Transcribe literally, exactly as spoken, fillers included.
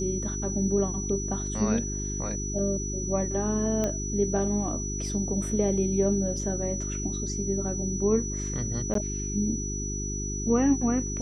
des Dragon Ball un peu partout. Ouais, ouais. Heu, voilà, les ballons, heu, qui sont gonflés à l'hélium, heu, ça va être, je pense aussi des Dragon Ball. Mmh mh. Hem, ouais, ouais,